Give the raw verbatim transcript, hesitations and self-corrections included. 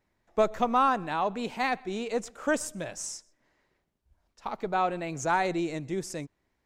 But come on now, be happy, it's Christmas. Talk about an anxiety-inducing